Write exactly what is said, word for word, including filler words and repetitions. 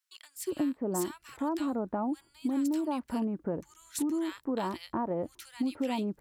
E ओनसोला सा भारताव मोननै राजथावनिफोर पुरुषपुरा आरो मथुरानि